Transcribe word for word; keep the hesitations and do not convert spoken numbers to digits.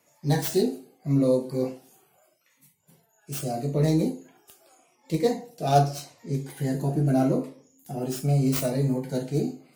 Next हम लोग इसे आगे पढ़ेंगे। ठीक है, तो आज एक फेयर कॉपी बना लो और इसमें ये सारे नोट करके